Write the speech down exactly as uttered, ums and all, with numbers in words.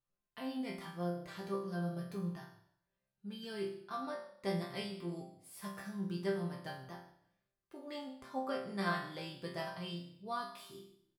ꯑꯩꯅ ꯊꯕꯛ ꯊꯥꯗꯣꯛꯂꯕ ꯃꯇꯨꯡꯗ ꯃꯤꯑꯣꯏ ꯑꯃꯠꯇꯅ ꯑꯩꯕꯨ ꯁꯛꯈꯪꯕꯤꯗꯕ ꯃꯇꯝꯗ ꯄꯨꯛꯅꯤꯡ ꯊꯧꯒꯠꯅ ꯂꯩꯕꯗ ꯑꯩ ꯋꯥꯈꯤ꯫